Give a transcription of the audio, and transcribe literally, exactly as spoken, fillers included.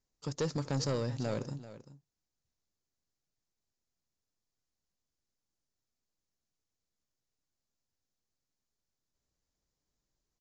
Que estés más cansado, es la verdad.